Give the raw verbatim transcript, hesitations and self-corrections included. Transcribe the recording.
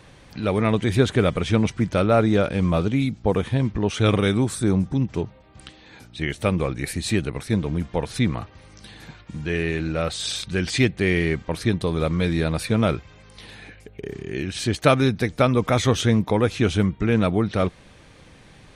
La buena noticia es que la presión hospitalaria en Madrid, por ejemplo, se reduce un punto, sigue estando al diecisiete por ciento, muy por encima de las, del siete por ciento de la media nacional. Eh, se está detectando casos en colegios en plena vuelta al